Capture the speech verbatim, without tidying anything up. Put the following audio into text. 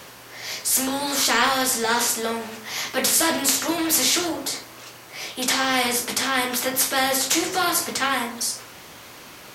Small showers last long, but sudden storms are short. He tires betimes that spurs too fast betimes.